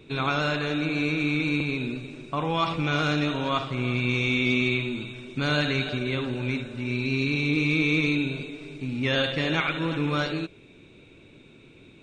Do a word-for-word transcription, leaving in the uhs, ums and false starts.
العالمين الرحمن الرحيم مالك يوم الدين إياك نعبد وإياك